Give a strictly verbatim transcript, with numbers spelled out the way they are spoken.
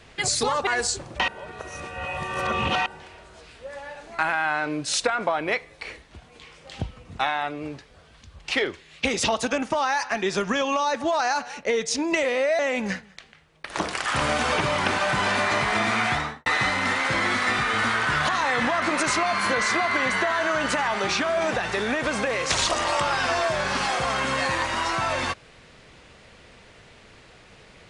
Slow eyes. And stand by, Nick. And cue. He's hotter than fire and is a real live wire. It's Ning. Hi, and welcome to Slops, the sloppiest diner in town, the show that delivers this.